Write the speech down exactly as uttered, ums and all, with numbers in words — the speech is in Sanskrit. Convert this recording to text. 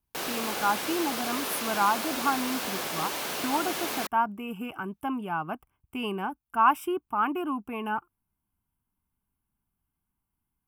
तेन काशीनगरं स्वराजधानीं कृत्वा षोडशशताब्देः अन्तं यावत् तेन काशी पाण्ड्यरूपेण